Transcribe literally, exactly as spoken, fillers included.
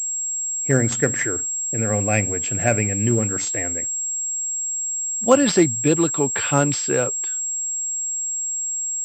hearing scripture in their own language and having a new understanding. What is a biblical concept